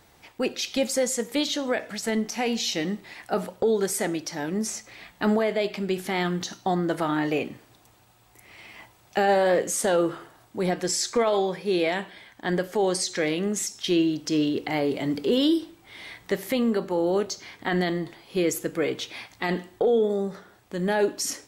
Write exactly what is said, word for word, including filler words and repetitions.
which gives us a visual representation of all the semitones and where they can be found on the violin. Uh, so we have the scroll here and the four strings, G, D, A and E, the fingerboard, and then here's the bridge, and all the notes